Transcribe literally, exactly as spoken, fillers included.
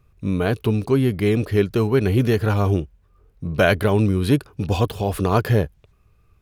میں تم کو یہ گیم کھیلتے ہوئے نہیں دیکھ رہا ہوں۔ بیک گراؤنڈ میوزک بہت خوفناک ہے!